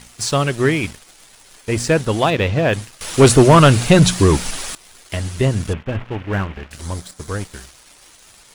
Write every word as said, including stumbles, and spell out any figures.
The son agreed. They said the light ahead was the one on Kent's group, and then the vessel grounded amongst the breakers.